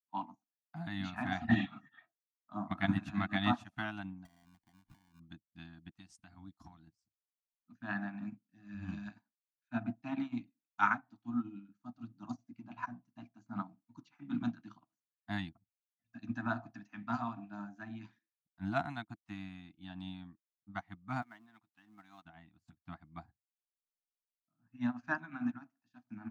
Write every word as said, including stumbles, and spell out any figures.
خالص، مش أيوه حاسس فاهم. بيه، ما آه، كانتش ما ال كانتش فعلًا مكانته بت بتستهويك خالص. فعلًا أنت إمم. آآ، فبالتالي قعدت طول فترة دراستي كده لحد تالتة ثانوي، ما كنتش أحب المادة دي خالص. أيوه. أنت بقى كنت بتحبها والّا زيي؟ لأ، أنا كنت يعني باحبها مع إن أنا كنت علمي رياضة عادي، بس كنت باحبها. هي فعلًا أنا دلوقتي اكتشفت إن أنا